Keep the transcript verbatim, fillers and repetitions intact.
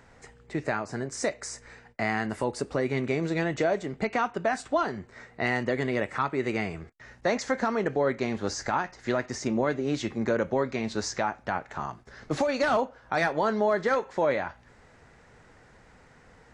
two thousand six. And the folks at Play Again Games are going to judge and pick out the best one. And they're going to get a copy of the game. Thanks for coming to Board Games with Scott. If you'd like to see more of these, you can go to board games with scott dot com. Before you go, I got one more joke for you.